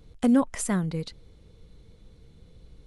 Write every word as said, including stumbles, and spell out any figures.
A knock sounded.